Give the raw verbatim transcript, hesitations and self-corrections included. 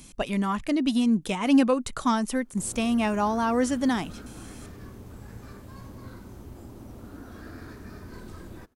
But you're not going to begin gadding about to concerts and staying out all hours of the night.